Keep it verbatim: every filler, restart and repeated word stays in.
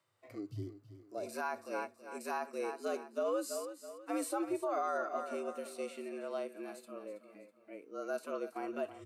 Like, exactly, exactly. Like, those, I mean, some people are okay with their station in their life, and that's totally okay, right? That's totally fine, but